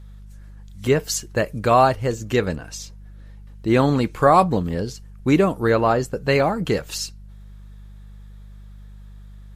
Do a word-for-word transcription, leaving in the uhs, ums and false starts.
Gifts that God has given us. The only problem is we don't realize that they are gifts.